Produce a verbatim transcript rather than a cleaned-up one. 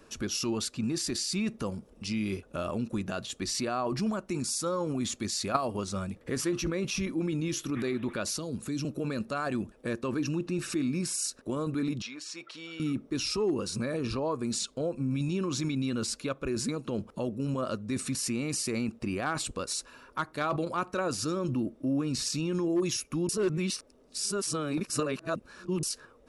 As pessoas que necessitam de uh, um cuidado especial, de uma atenção especial, Rosane. Recentemente, o ministro da Educação fez um comentário, é, talvez muito infeliz, quando ele disse que pessoas, né, jovens, meninos e meninas que apresentam alguma deficiência, entre aspas, acabam atrasando o ensino ou estudos.